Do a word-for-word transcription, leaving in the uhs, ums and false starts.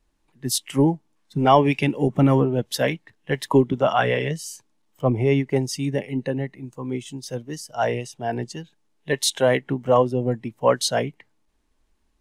It is true. So now we can open our website. Let's go to the I I S. From here you can see the Internet Information Service I I S Manager. Let's try to browse our default site.